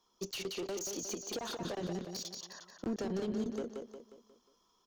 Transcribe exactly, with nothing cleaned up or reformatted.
Et tu es la cité carbamique ou d'un amide.